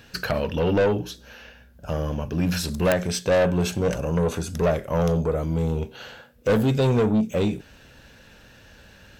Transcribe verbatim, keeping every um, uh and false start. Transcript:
It's called Lolo's. Um, I believe it's a black establishment. I don't know if it's black owned, but I mean, everything that we ate